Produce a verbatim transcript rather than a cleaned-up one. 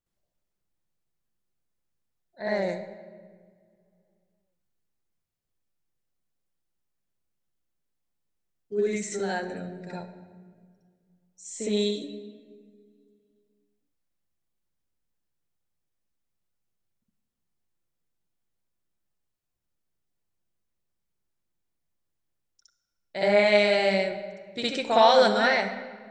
É. Polícia e ladrão, legal. Sim. É. Pique e cola, não é?